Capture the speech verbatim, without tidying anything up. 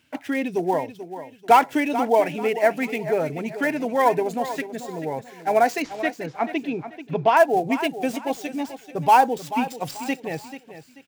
God created the world. God created the world and he made everything good. When he created the world, there was no sickness in the world. And when I say sickness, I'm thinking the Bible, we think physical sickness. The Bible speaks of sickness